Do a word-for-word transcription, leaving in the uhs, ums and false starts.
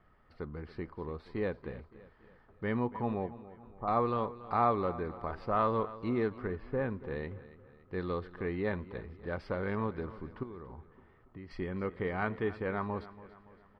hasta el versículo siete. Vemos como Pablo habla del pasado y el presente de los creyentes. Ya sabemos del futuro, diciendo que antes éramos